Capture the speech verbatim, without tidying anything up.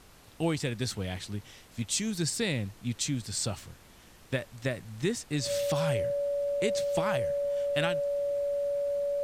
Or he said it this way, actually. If you choose to sin, you choose to suffer. That that this is fire. It's fire. And I